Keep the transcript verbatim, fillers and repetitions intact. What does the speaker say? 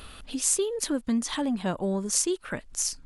He seemed to have been telling her all the secrets.